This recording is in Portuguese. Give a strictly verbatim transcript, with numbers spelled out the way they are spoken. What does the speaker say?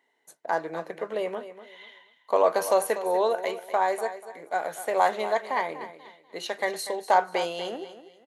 Alho não tem problema. Coloca só a cebola, aí faz a, a selagem da carne. Deixa a carne soltar bem.